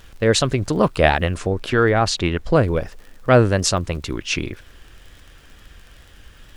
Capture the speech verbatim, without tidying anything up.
They are something to look at and for curiosity to play with, rather than something to achieve.